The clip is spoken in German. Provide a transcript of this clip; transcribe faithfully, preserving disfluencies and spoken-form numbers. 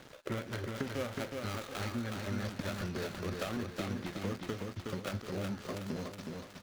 Ziffer hat nach eigenen Ermessen gehandelt und damit kam die Fortschritt von ganz oben auf Mord.